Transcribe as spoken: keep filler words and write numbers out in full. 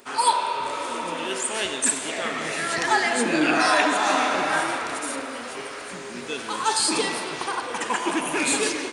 No jest fajnie, z tym butami. Ale już... Chodźcie!